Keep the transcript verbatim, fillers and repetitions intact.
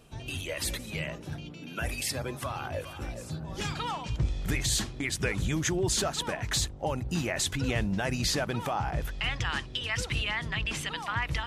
E S P N ninety-seven point five. Yeah, come on. This is The Usual Suspects on E S P N ninety-seven point five. And on E S P N ninety-seven point five dot com.